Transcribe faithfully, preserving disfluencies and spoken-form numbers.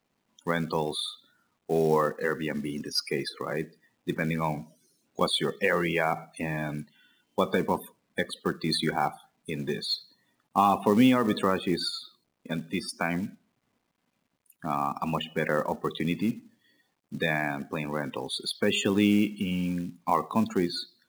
rentals or Airbnb in this case, right? Depending on what's your area and what type of expertise you have in this. Uh, for me, arbitrage is at this time uh, a much better opportunity than plain rentals, especially in our countries